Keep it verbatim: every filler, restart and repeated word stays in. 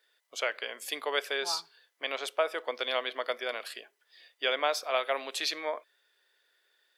O sea que en cinco veces wow. menos espacio contenía la misma cantidad de energía. Y además alargaron muchísimo